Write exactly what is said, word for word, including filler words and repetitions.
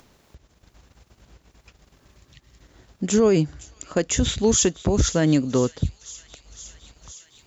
джой хочу слушать пошлый анекдот